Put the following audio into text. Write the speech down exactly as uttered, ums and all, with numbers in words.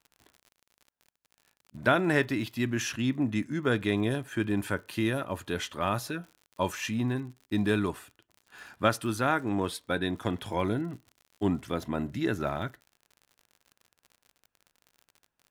Dann hätte ich dir beschrieben die Übergänge für den Verkehr auf der Straße, auf Schienen, in der Luft. Was du sagen musst bei den Kontrollen und was man dir sagt,